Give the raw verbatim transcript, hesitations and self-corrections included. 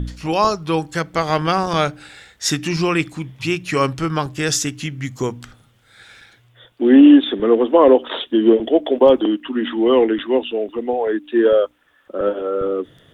Toi, donc apparemment, euh, c'est toujours les coups de pied qui ont un peu manqué à cette équipe du C O P. Oui, c'est malheureusement. Alors, il y a eu un gros combat de tous les joueurs. Les joueurs ont vraiment été... Euh, euh,